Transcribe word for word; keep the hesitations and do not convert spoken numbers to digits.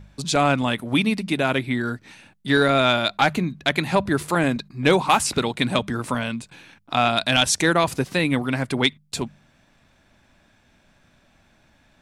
John, like, we need to get out of here. You're, uh, I can, I can help your friend. No hospital can help your friend. Uh, and I scared off the thing, and we're gonna have to wait till.